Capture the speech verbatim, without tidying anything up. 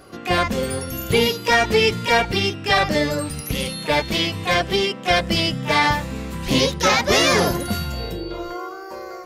Peek-a-boo, peek-a-peek-a-peek-a-boo. Peek-a-peek-a-peek-a-peek-a. Peek-a-boo!